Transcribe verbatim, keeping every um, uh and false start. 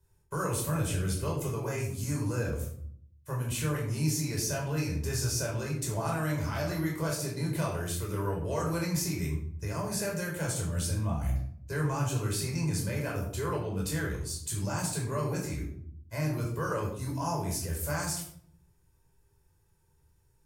Burrow's furniture is built for the way you live. From ensuring easy assembly and disassembly to honoring highly requested new colors for their award-winning seating, they always have their customers in mind. Their modular seating is made out of durable materials to last and grow with you. And with Burrow, you always get fast,